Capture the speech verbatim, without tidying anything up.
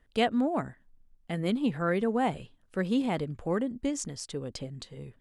Get more." And then he hurried away, for he had important business to attend to.